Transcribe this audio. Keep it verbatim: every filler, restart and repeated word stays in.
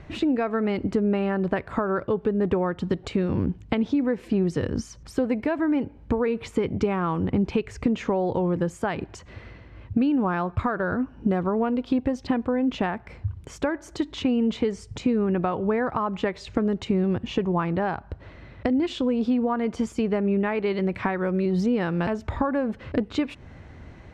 Egyptian government demand that Carter open the door to the tomb, and he refuses. So the government breaks it down and takes control over the site. Meanwhile, Carter, never one to keep his temper in check, starts to change his tune about where objects from the tomb should wind up. Initially, he wanted to see them united in the Cairo Museum as part of Egyptian